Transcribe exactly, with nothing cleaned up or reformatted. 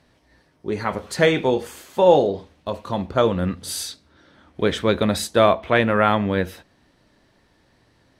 we have a table full of components which we're going to start playing around with.